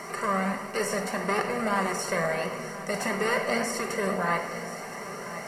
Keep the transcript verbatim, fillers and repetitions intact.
is a Tibetan monastery. The Tibet Institute